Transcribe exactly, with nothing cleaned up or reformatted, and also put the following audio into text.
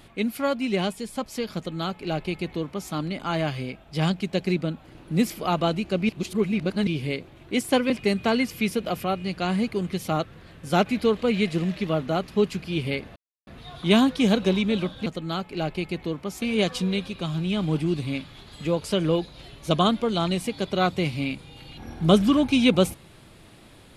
इंफरादी लिहाज से सबसे खतरनाक इलाके के तौर पर सामने आया है, जहाँ की तकरीबन निस्फ आबादी कभी बनी है। इस सर्वे तैंतालीस फीसद अफराद ने कहा है कि उनके साथ जाती तौर पर यह जुर्म की वारदात हो चुकी है। यहाँ की हर गली में लुटने खतरनाक इलाके के तौर पर से या छिनने की कहानियाँ मौजूद हैं, जो अक्सर लोग जबान पर लाने से कतराते हैं। मजदूरों की ये बस्ती